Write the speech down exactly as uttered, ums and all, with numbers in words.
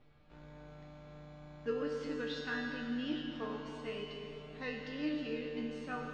Those who were standing near Paul said, "How dare you insult